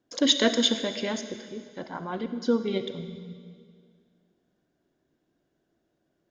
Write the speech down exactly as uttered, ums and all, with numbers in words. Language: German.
Der städtische Verkehrsbetrieb der damaligen Sowjetunion.